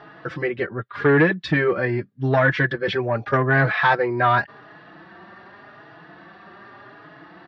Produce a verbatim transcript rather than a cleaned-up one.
For me to get recruited to a larger Division One program, having not